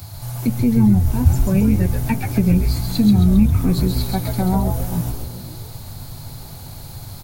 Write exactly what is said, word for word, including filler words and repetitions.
It is on a pathway that activates tumor necrosis factor alpha.